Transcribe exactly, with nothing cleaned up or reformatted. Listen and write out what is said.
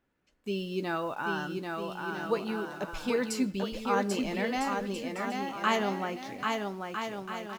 the you know um, the, you know the, you know what you uh, appear what you to be appear on the internet on the internet I don't like you I don't like I don't like